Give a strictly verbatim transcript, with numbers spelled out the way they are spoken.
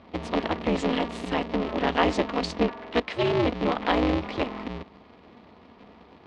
jetzt mit Abwesenheitszeiten oder Reisekosten bequem mit nur einem Klick.